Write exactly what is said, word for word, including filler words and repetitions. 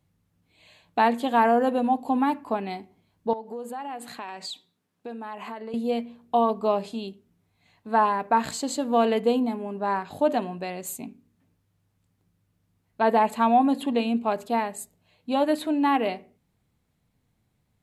بلکه قراره به ما کمک کنه با گذر از خشم به مرحله آگاهی و بخشش والدینمون و خودمون برسیم. و در تمام طول این پادکست یادتون نره